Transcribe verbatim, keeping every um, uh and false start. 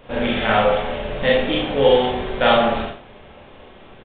that we have an equal balance